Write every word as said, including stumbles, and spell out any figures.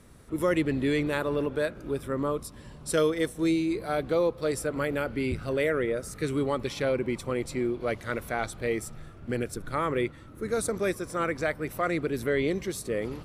We've already been doing that a little bit with remotes. So if we uh, go a place that might not be hilarious, because we want the show to be twenty-two like kind of fast-paced minutes of comedy, if we go someplace that's not exactly funny but is very interesting,